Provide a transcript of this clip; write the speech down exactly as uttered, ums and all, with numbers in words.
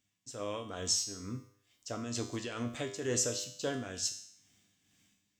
그래서 말씀 잠언서 구 장 팔 절에서 십 절 말씀